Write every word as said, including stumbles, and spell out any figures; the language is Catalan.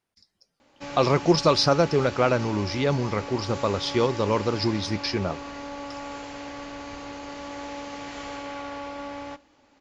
El recurs d'alçada té una clara analogia amb un recurs d'apel·lació de l'ordre jurisdiccional.